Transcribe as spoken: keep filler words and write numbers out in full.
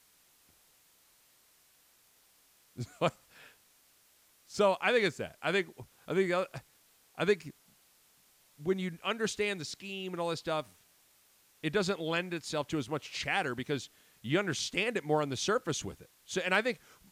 So I think it's that. I think I think I think when you understand the scheme and all this stuff, it doesn't lend itself to as much chatter because you understand it more on the surface with it. So, and I think